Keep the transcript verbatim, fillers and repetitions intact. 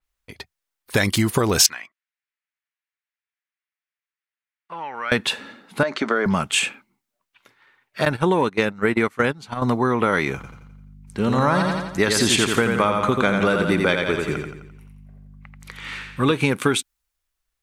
Thank you for listening. All right. Thank you very much. And hello again, radio friends. How in the world are you? Doing all right? Yes, this is your friend Bob Cook. I'm glad to be back with you. We're looking at First